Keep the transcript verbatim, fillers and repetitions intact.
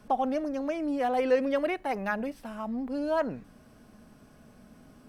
ตอนนี้มึงยังไม่มีอะไรเลยมึงยังไม่ได้แต่งงานด้วยซ้ำเพื่อน